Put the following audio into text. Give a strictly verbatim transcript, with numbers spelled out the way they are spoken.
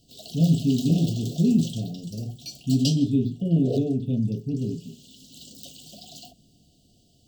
Once he gives the priest, however, he loses all goaltender privileges.